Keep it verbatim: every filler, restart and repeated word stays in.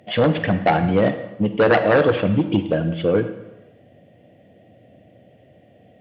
Aktionskampagne, mit der der Euro vermittelt werden soll,